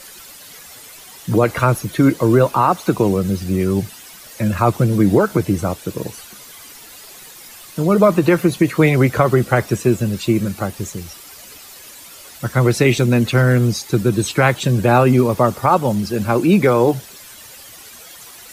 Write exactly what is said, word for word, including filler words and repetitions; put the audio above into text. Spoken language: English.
What constitute a real obstacle in this view, and how can we work with these obstacles? And what about the difference between recovery practices and achievement practices? Our conversation then turns to the distraction value of our problems and how ego